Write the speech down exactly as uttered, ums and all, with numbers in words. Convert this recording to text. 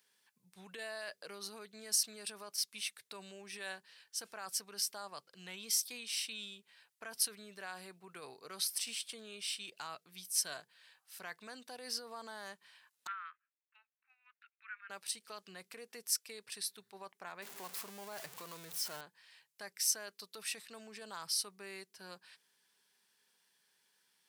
bude rozhodně směřovat spíš k tomu, že se práce bude stávat nejistější, pracovní dráhy budou roztříštěnější a více fragmentarizované a pokud budeme například nekriticky přistupovat právě k platformové ekonomice, tak se toto všechno může násobit